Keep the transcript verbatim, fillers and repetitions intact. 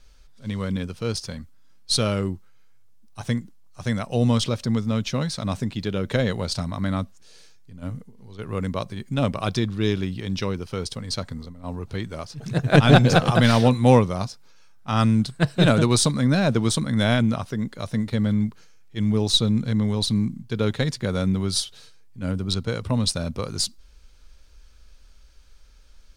anywhere near the first team. So I think I think that almost left him with no choice, and I think he did okay at West Ham. I mean, I, you know, was it running back the no? But I did really enjoy the first twenty seconds. I mean, I'll repeat that. And I mean, I want more of that. And you know, there was something there. There was something there, and I think I think him and in Wilson, him and Wilson did okay together, and there was, you know, there was a bit of promise there. But this,